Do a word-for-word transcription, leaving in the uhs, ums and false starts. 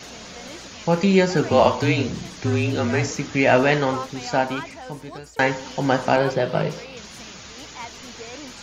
Forty years ago, after doing, doing a maths degree, I went on to study computer science on my father's advice.